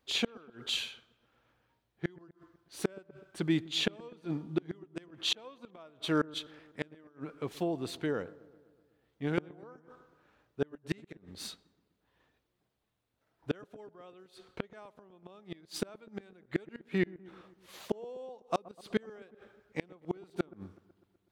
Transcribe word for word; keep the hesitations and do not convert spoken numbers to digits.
church who were said to be chosen, who they were chosen by the church, and they were full of the Spirit. You know who they were? They were deacons. Therefore, brothers, pick out from among you seven men of good repute, full of the Spirit and of wisdom.